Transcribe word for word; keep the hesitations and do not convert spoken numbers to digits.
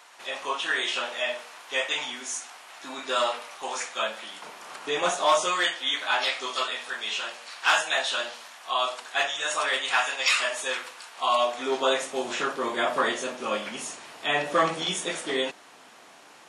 enculturation and getting used to the host country. They must also retrieve anecdotal information. As mentioned, uh, Adidas already has an extensive uh, global exposure program for its employees, and from these experiences,